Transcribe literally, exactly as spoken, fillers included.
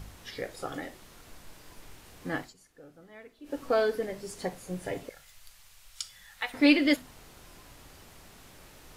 strips on it. And that just goes on there to keep it closed, and it just tucks inside here. I've created this